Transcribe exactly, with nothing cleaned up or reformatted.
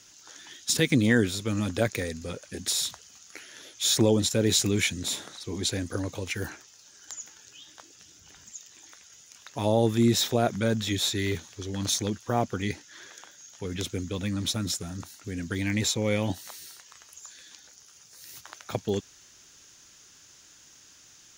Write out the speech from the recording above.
It's taken years. It's been a decade, but it's slow and steady solutions. That's what we say in permaculture. All these flat beds you see was one sloped property. We've just been building them since then. We didn't bring in any soil. A couple of